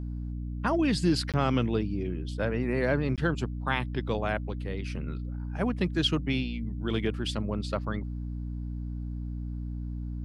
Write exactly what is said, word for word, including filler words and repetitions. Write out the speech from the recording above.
How is this commonly used? I mean, I mean, in terms of practical applications, I would think this would be really good for someone suffering